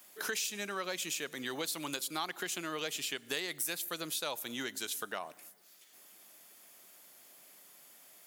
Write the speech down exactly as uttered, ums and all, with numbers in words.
Christian in a relationship and you're with someone that's not a Christian in a relationship, they exist for themselves and you exist for God.